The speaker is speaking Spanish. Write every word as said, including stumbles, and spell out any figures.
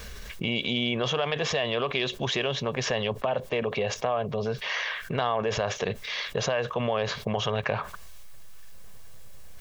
Y, y no solamente se dañó lo que ellos pusieron, sino que se dañó parte de lo que ya estaba. Entonces, no, un desastre. Ya sabes cómo es, cómo son acá.